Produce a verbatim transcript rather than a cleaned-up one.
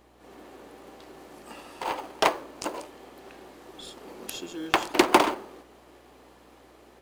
So, scissors.